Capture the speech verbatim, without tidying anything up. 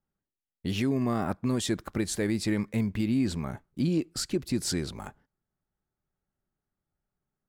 Юма относит к представителям эмпиризма и скептицизма.